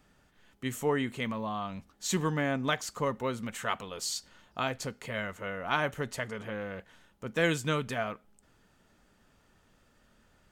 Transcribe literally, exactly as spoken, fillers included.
Before you came along, Superman LexCorp was Metropolis. I took care of her. I protected her. But there's no doubt